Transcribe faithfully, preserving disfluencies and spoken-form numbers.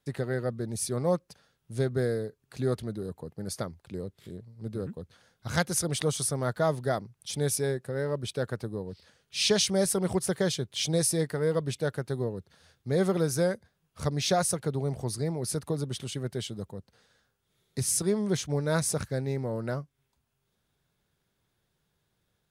קריירה בניסיונות ובקליות מדויקות, מן הסתם, קליות מדויקות. אחת עשרה משלוש עשרה מהקו, גם, שני שיאי קריירה בשתי הקטגוריות. שש מעשר מחוץ לקשת, שני שיאי קריירה בשתי הקטגוריות. מעבר לזה, חמישה עשר כדורים חוזרים, הוא עושה את כל זה ב-שלושים ותשע דקות. עשרים ושמונה שחקנים העונה,